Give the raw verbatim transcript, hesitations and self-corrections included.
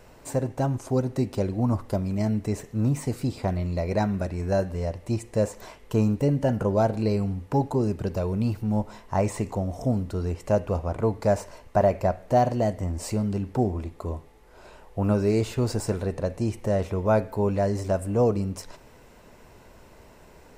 Ser tan fuerte que algunos caminantes ni se fijan en la gran variedad de artistas que intentan robarle un poco de protagonismo a ese conjunto de estatuas barrocas para captar la atención del público. Uno de ellos es el retratista eslovaco Ladislav Lorentz,